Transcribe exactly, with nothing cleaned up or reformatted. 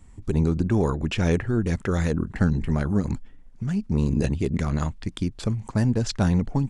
opening of the door, which I had heard after I had returned to my room, might mean that he had gone out to keep some clandestine appointment.